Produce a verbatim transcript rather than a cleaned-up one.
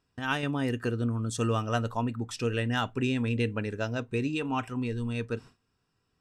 நியாயமாக இருக்கிறதுன்னு ஒன்று சொல்லுவாங்களா, அந்த காமிக் புக் ஸ்டோரி லைனை அப்படியே மெயின்டைன் பண்ணியிருக்காங்க. பெரிய மாற்றம் எதுவுமே பெரு